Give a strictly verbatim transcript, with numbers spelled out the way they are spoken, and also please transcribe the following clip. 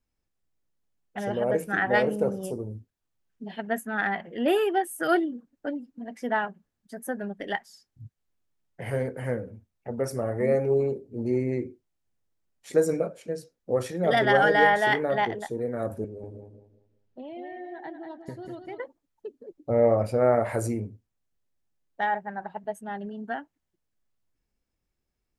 انا عشان لو بحب عرفت اسمع لو عرفت اغاني. هتتصدمي. بحب اسمع ليه؟ بس قولي قولي، مالكش دعوه، مش هتصدق، ما تقلقش. بحب اسمع اغاني ل مش لازم بقى مش لازم هو شيرين عبد لا لا الوهاب يعني ولا لا شيرين لا عبد لا. شيرين عبد الوهاب. ايه قلبي مكسور وكده. اه عشان انا حزين. تعرف انا بحب اسمع لمين بقى؟